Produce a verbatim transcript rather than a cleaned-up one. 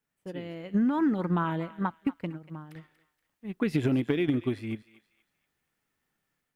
Sì. Essere non normale, ma più che normale. E questi sono i periodi in cui si